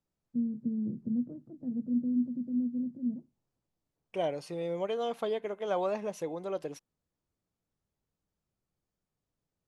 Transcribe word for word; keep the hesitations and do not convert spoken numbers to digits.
¿Tú, tú, tú me puedes contar de pronto un poquito más de la primera? Claro, si mi memoria no me falla, creo que la boda es la segunda o la tercera.